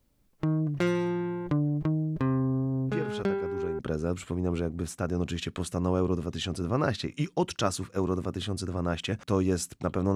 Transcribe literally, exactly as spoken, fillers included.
Pierwsza taka duża impreza. Przypominam, że jakby stadion oczywiście powstał na Euro dwa tysiące dwanaście i od czasów Euro dwa tysiące dwanaście to jest na pewno